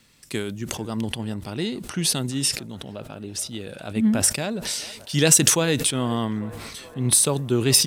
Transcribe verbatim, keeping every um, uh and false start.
du programme dont on vient de parler, plus un disque dont on va parler aussi avec mmh. Pascal, qui là cette fois est un, une sorte de récit